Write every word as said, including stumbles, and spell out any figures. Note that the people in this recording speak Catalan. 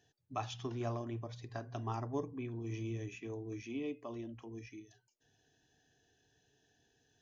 Va estudiar a la Universitat de Marburg biologia, geologia i paleontologia.